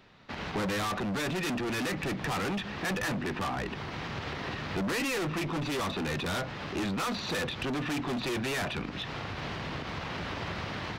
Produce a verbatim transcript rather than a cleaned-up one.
where they are converted into an electric current and amplified. The radio frequency oscillator is thus set to the frequency of the atoms.